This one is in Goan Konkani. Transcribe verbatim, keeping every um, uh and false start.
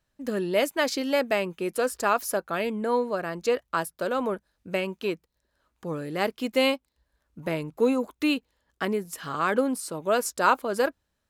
धल्लेंच नाशिल्लें बँकेचो स्टाफ सकाळीं णव वरांचेर आसतलो म्हूण बँकेंत. पळयल्यार कितें, बँकूय उक्ती आनी झाडून सगळो स्टाफ हजर